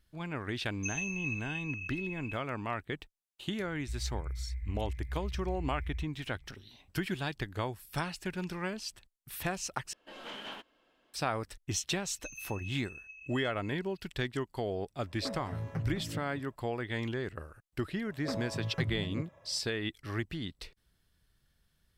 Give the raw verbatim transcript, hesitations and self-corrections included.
Want to reach a ninety-nine billion dollar market? Here is the source, Multicultural Marketing Directory. Do you like to go faster than the rest? Fast Access Out is just for you. We are unable to take your call at this time. Please try your call again later. To hear this message again, say repeat.